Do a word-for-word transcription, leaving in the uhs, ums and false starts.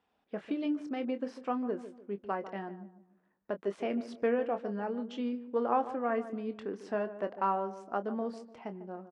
Your feelings may be the strongest, replied Anne, but the same spirit of analogy will authorize me to assert that ours are the most tender.